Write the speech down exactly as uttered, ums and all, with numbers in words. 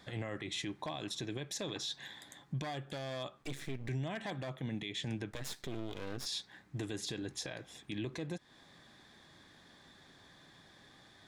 in order to issue calls to the web service. But uh, if you do not have documentation, the best clue is the WSDL itself. You look at the